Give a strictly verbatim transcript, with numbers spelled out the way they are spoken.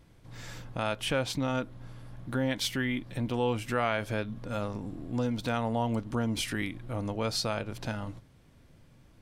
Uh, Chestnut, Grant Street, and Delos Drive had uh, limbs down along with Brim Street on the west side of town.